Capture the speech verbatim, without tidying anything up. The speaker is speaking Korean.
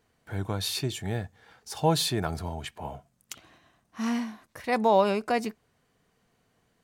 별과 시 중에 서시 낭송하고 싶어. 아, 그래 뭐 여기까지